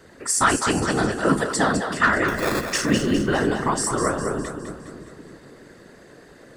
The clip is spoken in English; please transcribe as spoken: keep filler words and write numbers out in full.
exciting when an overturned carriage tree blown across the road.